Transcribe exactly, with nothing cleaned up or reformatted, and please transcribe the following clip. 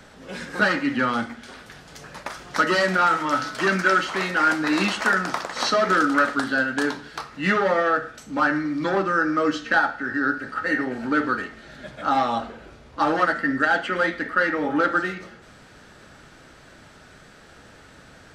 Thank you, John. Again, I'm uh, Jim Durstein. I'm the Eastern Southern representative. You are my northernmost chapter here at the Cradle of Liberty. Uh, I want to congratulate the Cradle of Liberty.